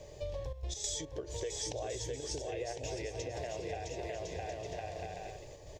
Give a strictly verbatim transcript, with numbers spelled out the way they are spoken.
super thick slice, and this is actually a two pound pack.